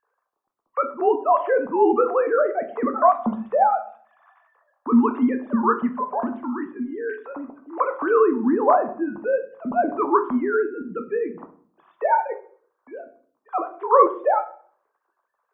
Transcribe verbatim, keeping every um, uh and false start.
But we'll talk a little bit later. I, I came across some stats when looking at some rookie performance from recent years, and what I've really realized is that sometimes the rookie year isn't the big static, uh, throw stat